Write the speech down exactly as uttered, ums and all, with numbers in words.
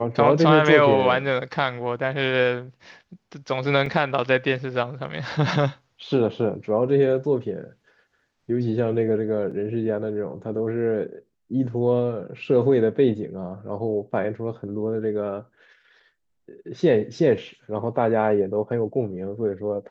从从来没有完整的看过，但是总是能看到在电视上上面。是的，是的，主要这些作品，尤其像这个这个人世间的这种，它都是依托社会的背景啊，然后反映出了很多的这个呃现现实，然后大家也都很有共鸣，所以说